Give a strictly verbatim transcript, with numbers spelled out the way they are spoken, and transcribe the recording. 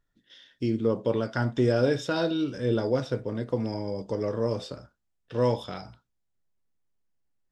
Y lo, por la cantidad de sal, el agua se pone como color rosa, roja.